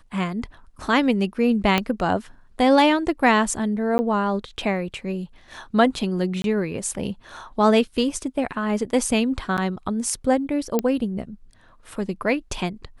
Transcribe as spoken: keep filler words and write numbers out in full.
and, climbing the green bank above, they lay on the grass under a wild cherry tree, munching luxuriously, while they feasted their eyes at the same time on the splendors awaiting them, for the great tent,